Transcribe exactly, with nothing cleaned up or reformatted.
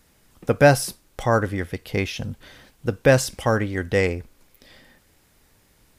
the best part of your vacation, the best part of your day.